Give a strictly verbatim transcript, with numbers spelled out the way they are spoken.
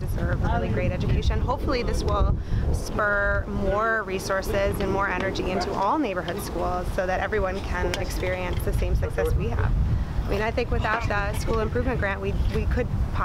deserve a really great education. Hopefully this will spur more resources and more energy into all neighborhood schools so that everyone can experience the same success we have. I mean, I think without that school improvement grant, we, we could